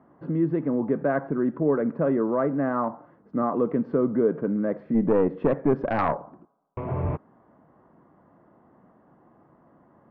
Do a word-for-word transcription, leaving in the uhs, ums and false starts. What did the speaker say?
music and we'll get back to the report. I can tell you right now, it's not looking so good for the next few days. Check this out.